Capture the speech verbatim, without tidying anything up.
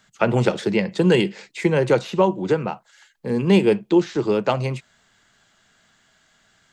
传统小吃店，真的去那叫七宝古镇吧，嗯、呃，那个都适合当天去。